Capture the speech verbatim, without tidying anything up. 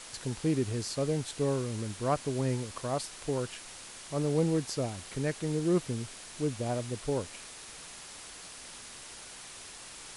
completed his southern storeroom and brought the wing across the porch on the windward side, connecting the roofing with that of the porch.